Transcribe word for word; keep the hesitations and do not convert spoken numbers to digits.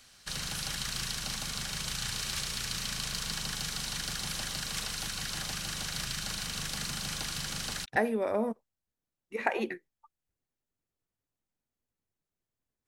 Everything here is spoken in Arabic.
ايوه اه. دي حقيقة.